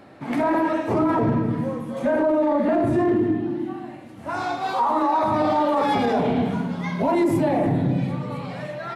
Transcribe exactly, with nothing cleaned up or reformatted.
You guys look fine. General Gibson, I'm going to offer it all up to you. What do you say?